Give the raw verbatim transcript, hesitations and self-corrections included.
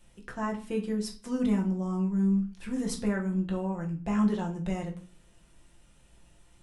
clad figures flew down the long room, through the spare room door, and bounded on the bed.